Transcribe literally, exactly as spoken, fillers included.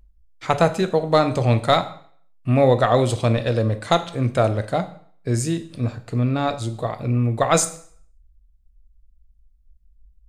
حتاتي عقبة انت هونكا ما وقعو زخوني إلمي كارد انت لكا ازي نحكمنا نقعست